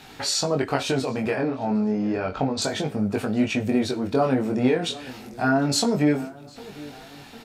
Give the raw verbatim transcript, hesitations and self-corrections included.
Some of the questions I've been getting on the uh, comment section from the different YouTube videos that we've done over the years, and some of you have